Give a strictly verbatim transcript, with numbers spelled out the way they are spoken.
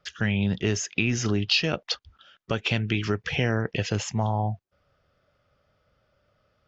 screen is easily chipped, but can be repaired if it's small.